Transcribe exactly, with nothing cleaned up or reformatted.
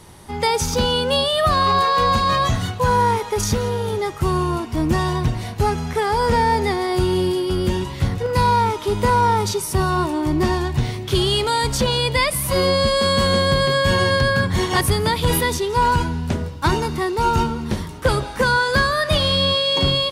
私には私のことがわからない。泣き出しそうな気持ちです。明日の日差しがあなたの